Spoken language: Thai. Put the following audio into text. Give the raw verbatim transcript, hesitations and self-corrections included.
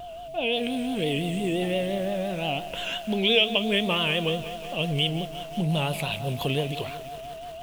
มึงเลือกบ้างได้ไหมมึงเอางี้มึงมาสายมึงคนเลือกดีกว่า